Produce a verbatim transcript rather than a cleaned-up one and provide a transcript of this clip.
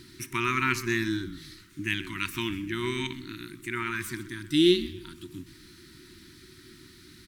Palabras del, del corazón. Yo eh, quiero agradecerte a ti, a tu compañero,